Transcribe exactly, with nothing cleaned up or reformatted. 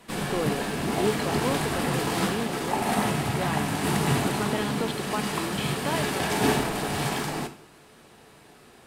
Есть вопросы, которые для меня являются реальными. Несмотря на то, что память не считается,